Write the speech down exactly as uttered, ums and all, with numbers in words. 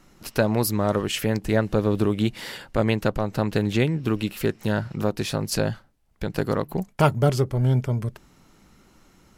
temu zmarł święty Jan Paweł drugi. Pamięta pan tamten dzień, drugiego kwietnia dwa tysiące piątego roku? Tak, bardzo pamiętam, bo